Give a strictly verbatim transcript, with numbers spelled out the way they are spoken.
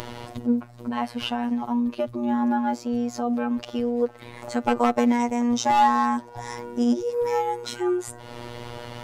baso siya, no? Ang cute niya, mga sis. Sobrang cute. So, pag open natin siya, eh, meron siyang